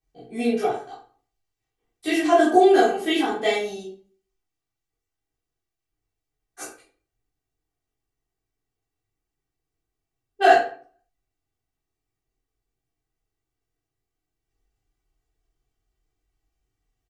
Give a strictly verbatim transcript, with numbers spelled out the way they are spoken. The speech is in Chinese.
运转的，就是它的功能非常单一。对。